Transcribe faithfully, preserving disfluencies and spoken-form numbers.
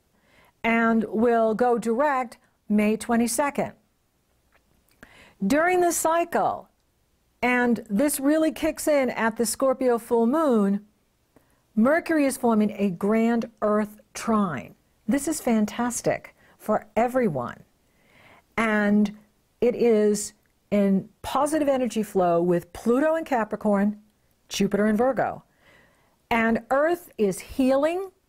and will go direct May twenty-second. During the cycle, and this really kicks in at the Scorpio full moon, Mercury is forming a grand Earth trine. This is fantastic for everyone. And it is in positive energy flow with Pluto in Capricorn, Jupiter in Virgo. And Earth is healing,